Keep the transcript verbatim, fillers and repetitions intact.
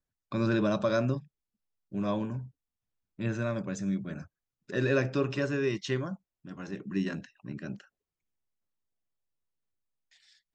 cuando se les van apagando uno a uno. Esa escena me parece muy buena. El, el actor que hace de Chema me parece brillante, me encanta.